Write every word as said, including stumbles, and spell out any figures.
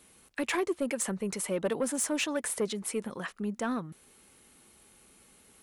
I tried to think of something to say, but it was a social exigency that left me dumb.